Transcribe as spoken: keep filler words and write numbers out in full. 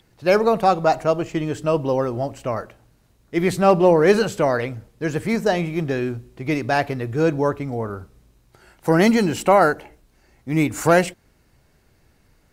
Today we're going to talk about troubleshooting a snowblower that won't start. If your snowblower isn't starting, there's a few things you can do to get it back into good working order. For an engine to start, you need fresh